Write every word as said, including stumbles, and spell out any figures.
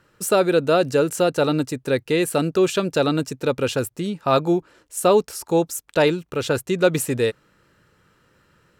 ಎರಡು ಸಾವಿರದ ಜಲ್ಸಾ ಚಲನಚಿತ್ರಕ್ಕೆ ಸಂತೋಷಂ ಚಲನಚಿತ್ರ ಪ್ರಶಸ್ತಿ ಹಾಗೂ ಸೌತ್ ಸ್ಕೋಪ್ ಸ್ಟೈಲ್ ಪ್ರಶಸ್ತಿ ಲಭಿಸಿದೆ.